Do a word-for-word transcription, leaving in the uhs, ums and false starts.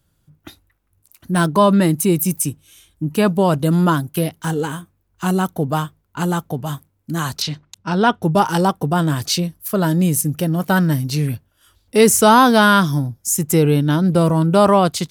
na gọọmenti etiti nke bụ ọdịmma nke ala alakụba alakụba na-achị. Alakụba alakụba na-achị Fulanese nke Northern Nigeria. Eso agha ahụ sitere na ndọrọ ndọrọ ọchịchị